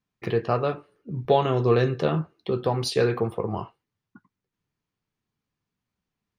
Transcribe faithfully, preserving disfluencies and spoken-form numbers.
Decretada, bona o dolenta, tothom s'hi ha de conformar.